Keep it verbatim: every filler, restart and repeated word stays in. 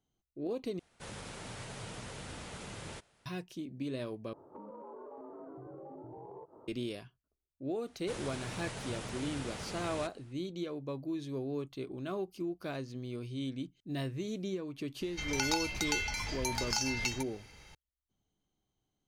Wote ni haki bila ya ubaguzi. Wote wana haki ya kulindwa sawa dhidi ya ubaguzi wowote unaokiuka azimio hili na dhidi ya uchochezi wowote wa ubaguzi huo.